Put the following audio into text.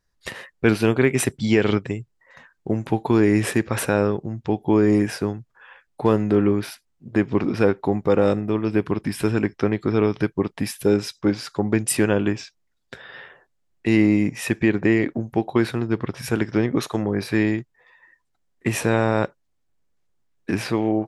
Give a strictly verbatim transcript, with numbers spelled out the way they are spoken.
Pero ¿usted no cree que se pierde un poco de ese pasado, un poco de eso, cuando los deportistas, o sea, comparando los deportistas electrónicos a los deportistas, pues, convencionales, eh, se pierde un poco eso en los deportistas electrónicos, como ese, esa, eso